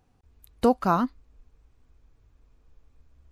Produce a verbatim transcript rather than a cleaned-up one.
toca,